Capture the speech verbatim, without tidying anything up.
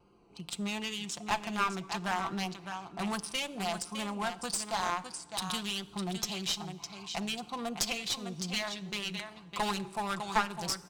the community's economic development, and within this, we're going to work with staff to do the implementation. And the implementation is very big going forward part of this